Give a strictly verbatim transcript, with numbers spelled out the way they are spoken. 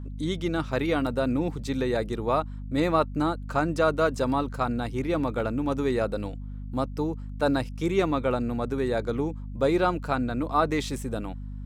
ಈಗಿನ ಹರಿಯಾಣದ ನೂಹ್ ಜಿಲ್ಲೆಯಾಗಿರುವ ಮೇವಾತ್ನ ಖಾನ್ಜಾದಾ ಜಮಾಲ್ ಖಾನ್ನ ಹಿರಿಯ ಮಗಳನ್ನು ಮದುವೆಯಾದನು ಮತ್ತು ತನ್ನ ಕಿರಿಯ ಮಗಳನ್ನು ಮದುವೆಯಾಗಲು ಬೈರಾಮ್ ಖಾನ್ನನ್ನು ಆದೇಶಿಸಿದನು.